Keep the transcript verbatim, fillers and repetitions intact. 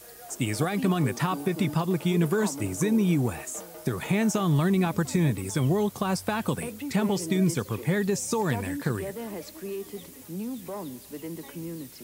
University is ranked among the top fifty public universities in the U S Through hands-on learning opportunities and world-class faculty, Temple students are prepared to soar in their career. Has created new bonds within the community.